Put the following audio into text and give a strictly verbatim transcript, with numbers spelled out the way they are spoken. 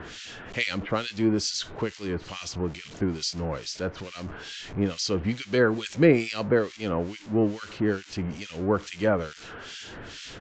hey, I'm trying to do this as quickly as possible to get through this noise. That's what I'm, you know, so if you could bear with me, I'll bear, you know, we, we'll work here to, you know, work together.